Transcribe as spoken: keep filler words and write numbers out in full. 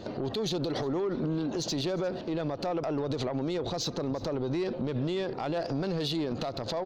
وتوجد الحلول للاستجابة إلى مطالب الوظيفة العمومية، وخاصة المطالب هذه مبنية على منهجية نتاع تفاوض.